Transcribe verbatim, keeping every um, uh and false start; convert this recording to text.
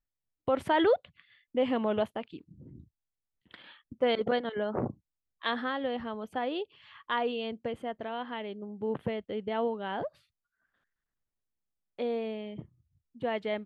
Por salud, dejémoslo hasta aquí. Entonces, bueno, lo, ajá, lo dejamos ahí. Ahí empecé a trabajar en un bufete de abogados. Eh, yo allá